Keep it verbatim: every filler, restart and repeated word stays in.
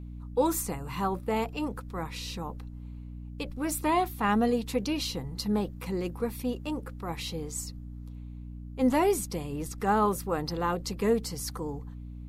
also held their ink brush shop. It was their family tradition to make calligraphy ink brushes. In those days, girls weren't allowed to go to school,